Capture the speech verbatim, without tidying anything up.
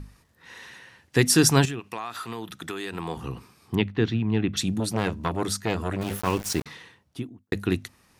Teď se snažil pláchnout, kdo jen mohl. Někteří měli příbuzné v bavorské Horní Falci. Ti utekli k